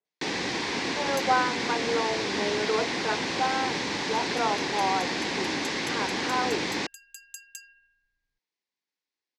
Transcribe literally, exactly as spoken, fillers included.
เธอวางมันลงในรถรับจ้างและรอคอยถึงทางเข้า